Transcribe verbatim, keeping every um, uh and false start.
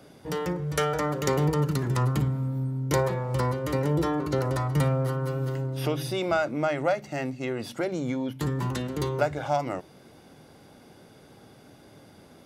So see, my, my right hand here is really used like a hammer.